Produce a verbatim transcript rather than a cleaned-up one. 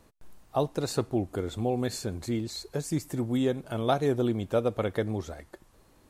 Altres sepulcres molt més senzills es distribuïen en l'àrea delimitada per aquest mosaic.